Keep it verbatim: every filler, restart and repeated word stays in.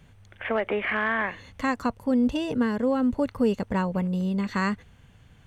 สวัสดีค่ะค่ะขอบคุณที่มาร่วมพูดคุยกับเราวันนี้นะคะ